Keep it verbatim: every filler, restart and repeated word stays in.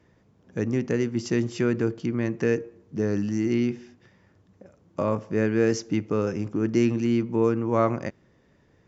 a new television show documented the live of various people including Lee Boon Wang